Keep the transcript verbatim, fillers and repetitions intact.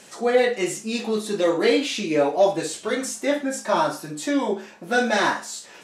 squared is equal to the ratio of the spring stiffness constant to the mass.